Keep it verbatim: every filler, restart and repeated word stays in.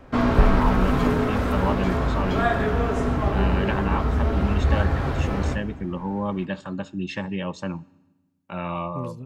الوضع بيبقى صعب جدا. آه لا انا حتى لما نشتغل تحت الشغل الثابت اللي هو بيدخل دخل شهري او سنوي. آه